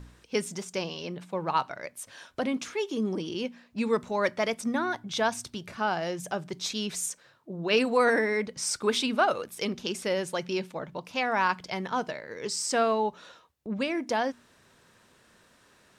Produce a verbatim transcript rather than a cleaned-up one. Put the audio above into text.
his disdain for Roberts. But intriguingly, you report that it's not just because of the chief's wayward, squishy votes in cases like the Affordable Care Act and others. So where does